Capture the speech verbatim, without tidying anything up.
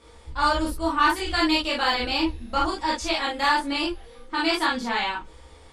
और उसको हासिल करने के बारे में बहुत अच्छे अंदाज में हमें समझाया।